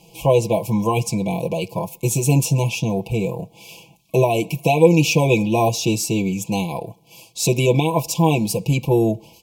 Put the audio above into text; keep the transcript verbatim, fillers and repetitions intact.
thrives about from writing about the Bake Off is its international appeal. Like, they're only showing last year's series now. So the amount of times that people